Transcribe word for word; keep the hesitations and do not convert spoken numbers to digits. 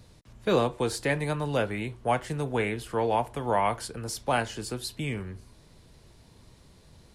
Philip was standing on the levee, watching the waves roll off the rocks and the splashes of spume.